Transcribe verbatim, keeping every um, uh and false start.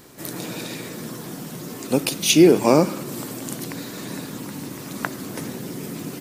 Look at you, huh?